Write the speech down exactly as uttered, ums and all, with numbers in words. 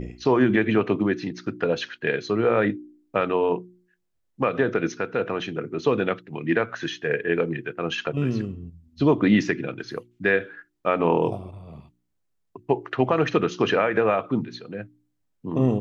そういう劇場を特別に作ったらしくて、それは、あの、まあデータで使ったら楽しいんだろうけど、そうでなくてもリラックスして映画見れて楽しかったですよ。すごくいい席なんですよ。で、あの、他の人と少し間が空くんですよね。うん